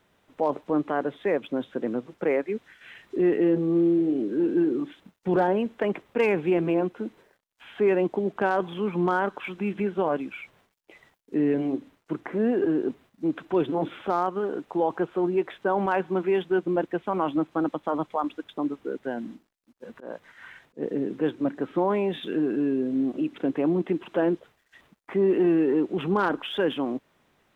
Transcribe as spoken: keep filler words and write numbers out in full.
pode plantar as sebes na extrema do prédio, porém tem que previamente serem colocados os marcos divisórios, porque depois não se sabe, coloca-se ali a questão, mais uma vez, da demarcação. Nós na semana passada falámos da questão da, da, da, das demarcações e, portanto, é muito importante que os marcos sejam